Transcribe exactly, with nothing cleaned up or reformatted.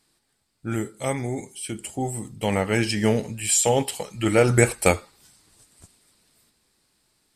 Le hameau se trouve dans la région du Centre de l'Alberta.